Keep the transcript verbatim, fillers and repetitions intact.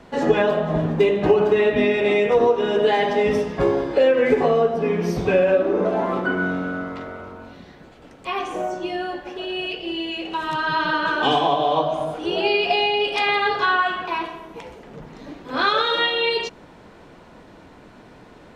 As well, then put them in in order that is very hard to spell. S U P E R C A L I F I